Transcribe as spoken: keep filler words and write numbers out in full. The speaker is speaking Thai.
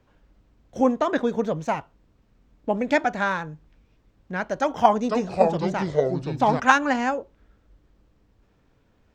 คุณต้องไปคุยคุณสมศักดิ์ผมเป็นแค่ประธานนะแต่เจ้าของจริงๆคุณสมศักดิ์สองครั้งแล้ว